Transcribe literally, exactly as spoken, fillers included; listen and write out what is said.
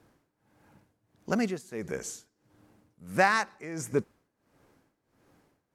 Let me just say this. That is the